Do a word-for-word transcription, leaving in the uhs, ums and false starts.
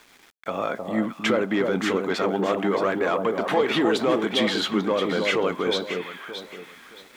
Uh, you try to be a ventriloquist. I will not do it right now. But the point here is not that Jesus was not a ventriloquist.